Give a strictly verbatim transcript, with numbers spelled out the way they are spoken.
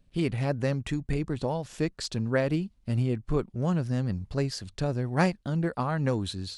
He had had them two papers all fixed and ready, and he had put one of them in place of t'other right under our noses.